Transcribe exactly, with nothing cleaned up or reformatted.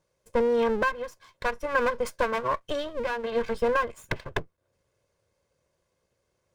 tenían varios carcinomas de estómago y ganglios regionales.